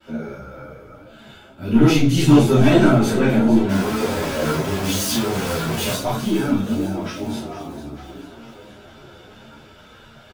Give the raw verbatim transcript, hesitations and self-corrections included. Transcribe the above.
Euh, de logique dix dans ce domaine, c'est vrai qu'un groupe de logiciels de chasse partie, notamment, je pense.